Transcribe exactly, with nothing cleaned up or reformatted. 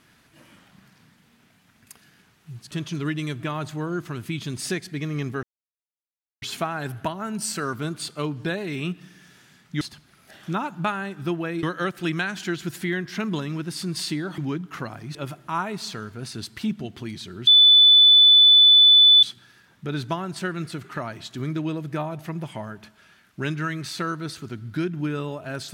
Attention to the reading of God's word from Ephesians six, beginning in verse five. Bondservants, obey your not by the way your earthly masters with fear and trembling, with a sincere wood Christ of eye service as people pleasers, but as bondservants of Christ, doing the will of God from the heart, rendering service with a good will as